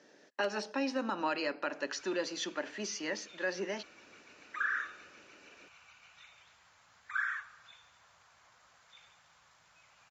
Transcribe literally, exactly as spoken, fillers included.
Els espais de memòria per textures i superfícies resideixen